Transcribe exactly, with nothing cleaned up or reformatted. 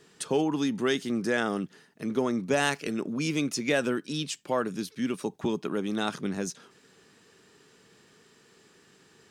totally breaking down and going back and weaving together each part of this beautiful quilt that Rabbi Nachman has